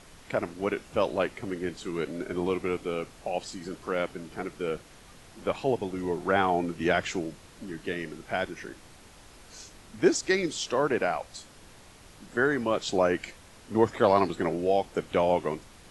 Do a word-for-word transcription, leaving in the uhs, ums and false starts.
kind of what it felt like coming into it, and, and a little bit of the off-season prep, and kind of the the hullabaloo around the actual you know, game and the pageantry. This game started out very much like North Carolina was going to walk the dog on